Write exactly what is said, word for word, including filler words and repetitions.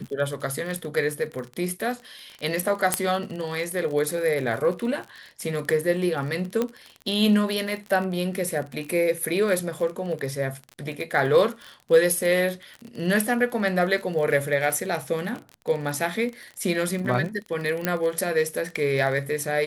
futuras ocasiones, tú que eres deportista. En esta ocasión no es del hueso de la rótula, sino que es del ligamento y no viene tan bien que se aplique frío, es mejor como que se aplique calor. Puede ser, no es tan recomendable como refregarse la zona con masaje, sino simplemente ¿Vale? poner una bolsa de estas que a veces hay